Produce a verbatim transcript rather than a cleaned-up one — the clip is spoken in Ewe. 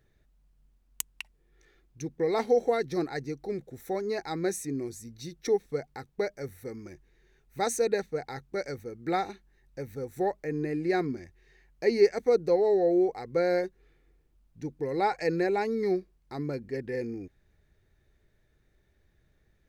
Dukplɔla xoxoa John Agyekum Kufuor nye ame si nɔ zi dzi tso ƒe akpe eve me va se ɖe ƒe akpe eve blaeve-vɔ-enelia me eye eƒe dɔwɔwɔwo abe dukplɔla ene la nyo ame geɖe nu.